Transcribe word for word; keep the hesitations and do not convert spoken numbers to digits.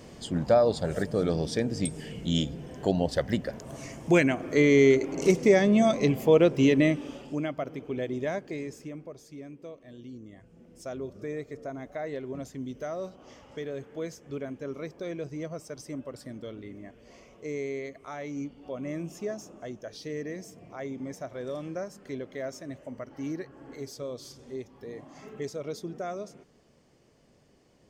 resultados al resto de los docentes y, y cómo se aplica? Bueno, eh, este año el foro tiene una particularidad que es cien por ciento en línea, salvo ustedes que están acá y algunos invitados, pero después durante el resto de los días va a ser cien por ciento en línea. Eh, hay ponencias, hay talleres, hay mesas redondas que lo que hacen es compartir esos, este, esos resultados.